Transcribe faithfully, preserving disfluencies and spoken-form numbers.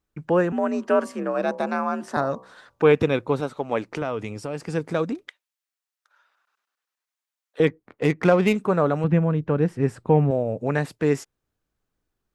tipo de monitor, si no era tan avanzado, puede tener cosas como el clouding. ¿Sabes qué es el clouding? El, el clouding, cuando hablamos de monitores, es como una especie